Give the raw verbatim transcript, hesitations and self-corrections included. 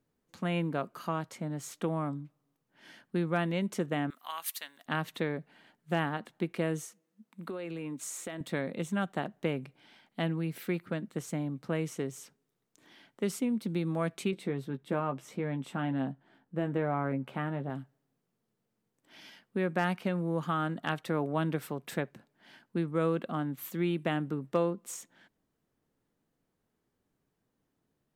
plane got caught in a storm. We run into them often after that because Guilin Center is not that big, and we frequent the same places. There seem to be more teachers with jobs here in China than there are in Canada. We are back in Wuhan after a wonderful trip. We rode on three bamboo boats,